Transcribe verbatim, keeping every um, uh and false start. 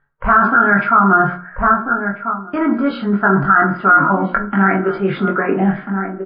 Pass on our traumas, pass on our traumas. In addition sometimes to our hope and our invitation to greatness and our invitation